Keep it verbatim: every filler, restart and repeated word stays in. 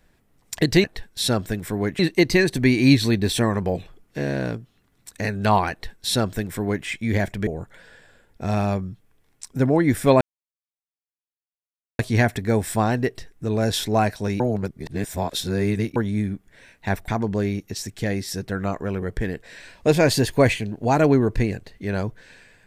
It tends something for which it tends to be easily discernible, uh, and not something for which you have to be more. Um, the more you feel like like you have to go find it, the less likely thoughts the or you have probably it's the case that they're not really repentant. Let's ask this question: why do we repent? You know,